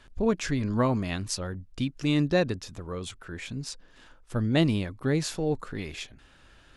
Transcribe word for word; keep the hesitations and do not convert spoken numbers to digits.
Poetry and romance are deeply indebted to the Rosicrucians for many a graceful creation.